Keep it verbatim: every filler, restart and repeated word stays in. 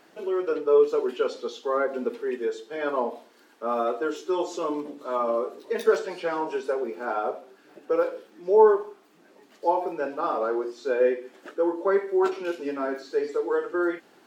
Similar than those that were just described in the previous panel, uh, there's still some uh, interesting challenges that we have, but uh, more often than not, I would say that we're quite fortunate in the United States that we're at a very